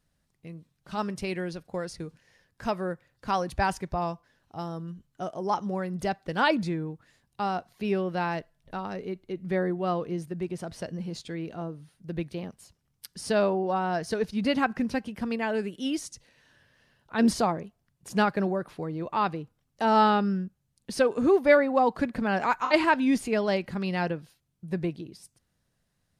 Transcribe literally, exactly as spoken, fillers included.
and commentators, of course, who cover college basketball um, a, a lot more in depth than I do, uh, feel that uh, it, it very well is the biggest upset in the history of the Big Dance. So, uh, so if you did have Kentucky coming out of the East, I'm sorry, it's not going to work for you, Avi. Um, so who very well could come out? I, I have U C L A coming out of the Big East.